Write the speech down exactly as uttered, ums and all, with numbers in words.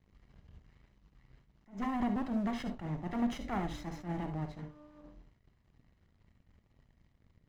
Делай работу над ошибками, потом отчитаешься о своей работе.